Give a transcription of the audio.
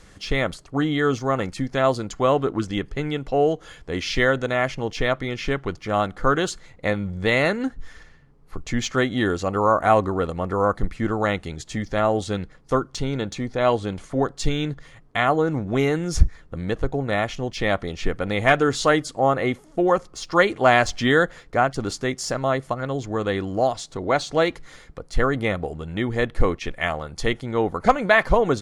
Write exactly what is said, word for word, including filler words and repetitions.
Champs three years running. two thousand twelve, it was the opinion poll. They shared the national championship with John Curtis. And then, for two straight years, under our algorithm, under our computer rankings, two thousand thirteen and two thousand fourteen, Allen wins the mythical national championship. And they had their sights on a fourth straight last year, got to the state semifinals where they lost to Westlake. But Terry Gamble, the new head coach at Allen, taking over, coming back home as